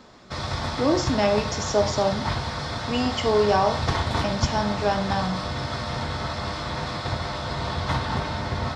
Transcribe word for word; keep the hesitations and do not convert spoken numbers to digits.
Rosemary Tessensohn, Wee Cho Yaw, and Chandran Nair.